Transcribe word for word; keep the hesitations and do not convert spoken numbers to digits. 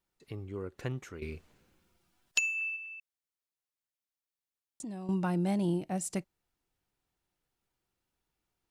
in your country. Known by many as the